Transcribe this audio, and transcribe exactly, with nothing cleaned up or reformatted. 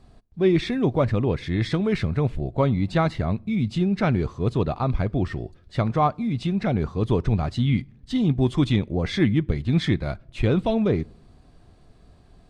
为深入贯彻落实省委省政府关于加强豫京战略合作的安排部署，抢抓豫京战略合作重大机遇，进一步促进我市与北京市的全方位